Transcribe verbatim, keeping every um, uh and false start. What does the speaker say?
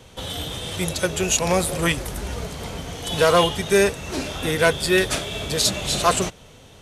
তিন চারজন সমাজদ্রোহী যারা অতীতে এই রাজ্যে যে শাসক